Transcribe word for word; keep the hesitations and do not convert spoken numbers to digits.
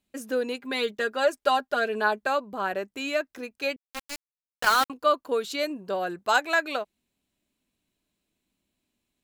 M S धोनीक मेळटकच तो तरणाटो भारतीय क्रिकेट प्रेमी सामको खोशयेन धोलपाक लागलो.